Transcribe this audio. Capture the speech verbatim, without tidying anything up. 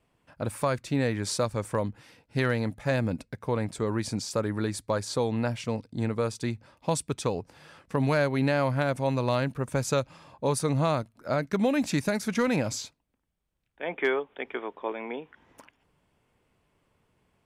And five teenagers suffer from hearing impairment, according to a recent study released by Seoul National University Hospital. From where we now have on the line Professor Oh Seung-ha. Uh, good morning to you. Thanks for joining us. Thank you. Thank you for calling me.